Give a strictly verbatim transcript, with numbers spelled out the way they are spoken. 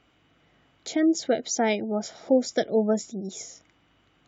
Chen's website was hosted overseas.